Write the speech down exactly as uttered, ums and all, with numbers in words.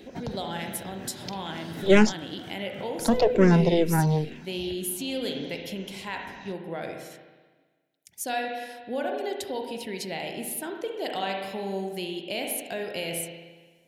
Что такое Андрей Ванин? So what I'm going to talk you through today is something that I call the S O S